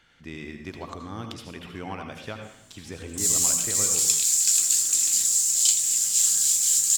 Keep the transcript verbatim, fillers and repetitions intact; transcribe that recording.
des, des droits communs, qui sont les truands, la mafia, qui faisaient régner vraiment la terreur.